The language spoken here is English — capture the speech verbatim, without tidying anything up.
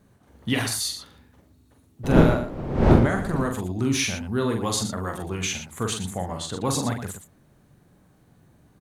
Yes. The American Revolution really wasn't a revolution, first and foremost. It wasn't like the